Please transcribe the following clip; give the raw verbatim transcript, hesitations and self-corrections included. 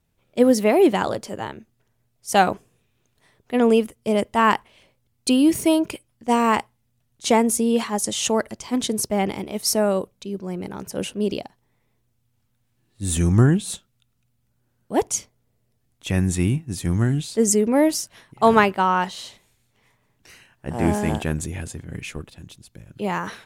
it was very valid to them. So I'm going to leave it at that. Do you think that Gen Z has a short attention span? And if so, do you blame it on social media? Zoomers? What? Gen Z? Zoomers? The Zoomers? Yeah. Oh my gosh. I do uh, think Gen Z has a very short attention span. Yeah.